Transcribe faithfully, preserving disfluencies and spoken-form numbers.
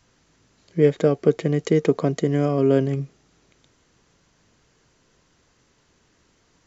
we have the opportunity to continue our learning